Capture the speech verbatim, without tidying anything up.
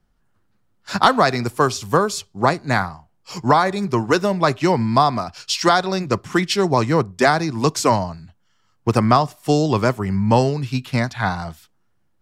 I'm writing the first verse right now, riding the rhythm like your mama, straddling the preacher while your daddy looks on, with a mouth full of every moan he can't have.